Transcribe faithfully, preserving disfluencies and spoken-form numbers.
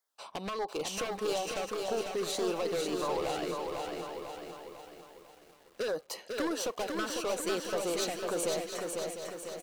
A magok és csompliasak, kókuszsír vagy olívaolaj. öt. Túl sokat mássol az étkezések között.